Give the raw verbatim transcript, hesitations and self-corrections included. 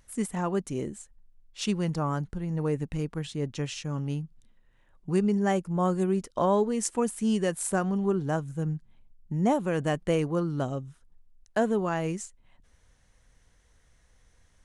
This is how it is," she went on, putting away the paper she had just shown me. "Women like Marguerite always foresee that someone will love them, never that they will love. Otherwise,